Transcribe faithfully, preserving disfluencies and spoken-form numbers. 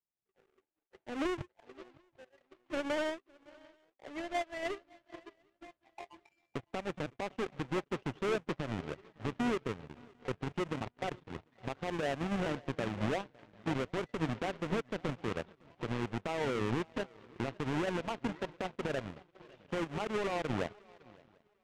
Hello? Hello? Ayúdame. Estamos en fase de ver qué sucede en tu familia. De ti depende. El pretende marcarse, bajarle a la mínima imputabilidad y refuerzo militar de nuestras fronteras. Como diputado de derecha, la seguridad es lo más importante para mí. Soy Mario Olavarría.